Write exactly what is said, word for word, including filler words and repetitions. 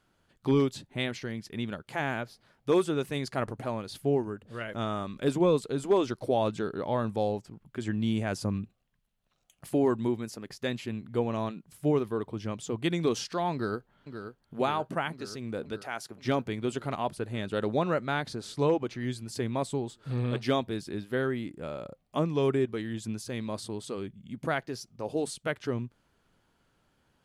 glutes, hamstrings, and even our calves. Those are the things kind of propelling us forward. Right. Um, as well as as well as your quads are, are involved because your knee has some forward movement, some extension going on for the vertical jump. So getting those stronger while practicing the, the task of jumping, those are kind of opposite hands, right? A one rep max is slow, but you're using the same muscles. Mm-hmm. A jump is, is very uh, unloaded, but you're using the same muscles. So you practice the whole spectrum